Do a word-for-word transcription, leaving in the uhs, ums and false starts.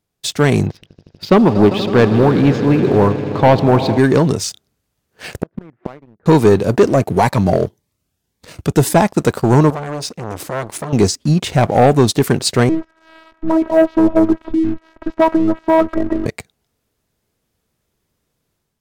strains, some of which spread more easily or cause more severe illness. That made fighting COVID a bit like whack-a-mole. But the fact that the coronavirus and the frog fungus each have all those different strains might also hold the key to stopping the frog pandemic.